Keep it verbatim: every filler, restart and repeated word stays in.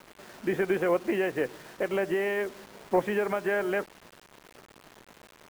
દિવસે દિવસે વધતી જાય છે. એટલે જે પ્રોસિજરમાં જે લેફ્ટ